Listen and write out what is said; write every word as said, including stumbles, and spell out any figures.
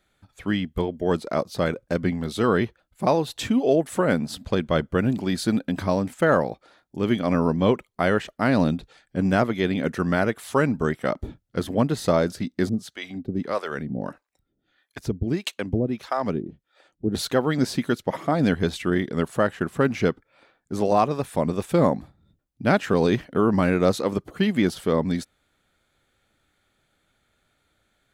Three Billboards Outside Ebbing, Missouri, follows two old friends, played by Brendan Gleeson and Colin Farrell, living on a remote Irish island and navigating a dramatic friend breakup, as one decides he isn't speaking to the other anymore. It's a bleak and bloody comedy, where discovering the secrets behind their history and their fractured friendship is a lot of the fun of the film. Naturally, it reminded us of the previous film these